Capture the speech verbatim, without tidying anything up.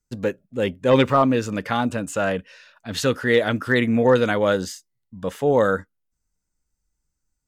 but like the only problem is on the content side, I'm still create I'm creating more than I was before.